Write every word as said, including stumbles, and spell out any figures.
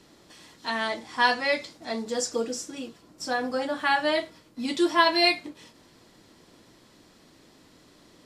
and have it and just go to sleep. So I'm going to have it. You too have it.